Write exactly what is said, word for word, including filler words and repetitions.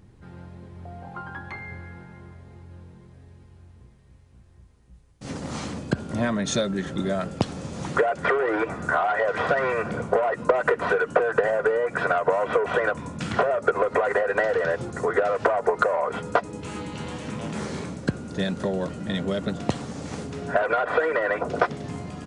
How many subjects we got? Got three. I have seen white buckets that appeared to have eggs, and I've also seen a tub that looked like it had an egg in it. We got a probable cause. ten four. Any weapons? Have not seen any.